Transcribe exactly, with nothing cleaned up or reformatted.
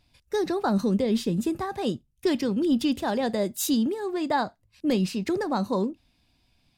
各种网红的神仙搭配，各种秘制调料的奇妙味道，美食中的网红。